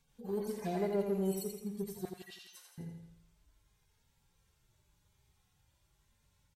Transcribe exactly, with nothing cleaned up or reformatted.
Große Teile der gemäßigten Küste